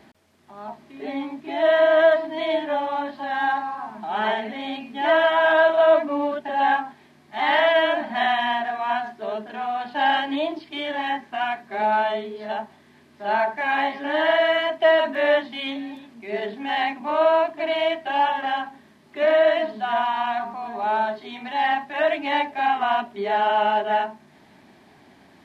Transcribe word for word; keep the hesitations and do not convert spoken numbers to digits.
A fénykőzni rózsám, hajlik gyalog útra, elhervasztott rózsa, nincs kire szakalja. Szakálj le, te bőzsi, kösd meg bokrét alá, kösd a Kovács Imre pörgek alapjára.